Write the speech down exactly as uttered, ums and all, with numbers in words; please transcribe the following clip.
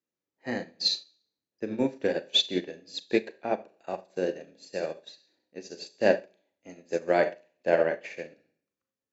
Hence, the move to have students pick up after themselves is a step in the right direction.